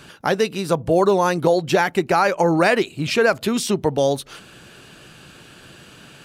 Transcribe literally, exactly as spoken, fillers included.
I think he's a borderline gold jacket guy already. He should have two Super Bowls.